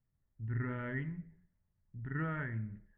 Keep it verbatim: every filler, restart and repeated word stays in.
bruin, bruin.